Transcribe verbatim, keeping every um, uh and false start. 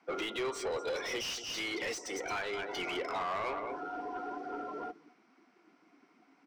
a video for the H D S D I D V R.